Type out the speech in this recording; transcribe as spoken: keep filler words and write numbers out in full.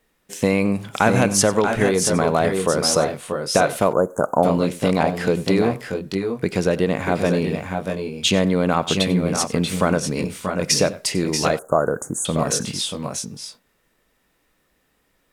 thing. I've had several I've periods had several in my life where it's like where it's that like, felt like the only like thing, the only I, could thing I could do because I didn't have any didn't have any genuine opportunities, genuine opportunities in front of me, front of except me, to except lifeguard or to swim lessons. Swim lessons.